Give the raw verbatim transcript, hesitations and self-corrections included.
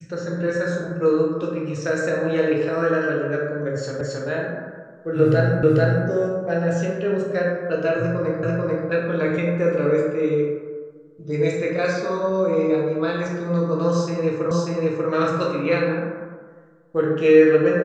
estas empresas un producto que quizás sea muy alejado de la realidad convencional. Por lo tanto, Ujú. lo tanto, van a siempre buscar tratar de conectar, conectar con la gente a través de, de en este caso, eh, animales que uno conoce de forma, de forma más cotidiana, porque de repente